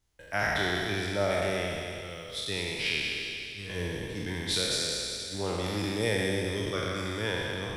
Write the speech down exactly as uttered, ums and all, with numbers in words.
actor is not a game of staying in shape and keeping yourself. You want to be a leading man, you need to look like a leading man, you know?